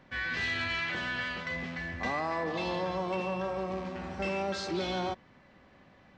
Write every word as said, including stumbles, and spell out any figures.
I walk past now.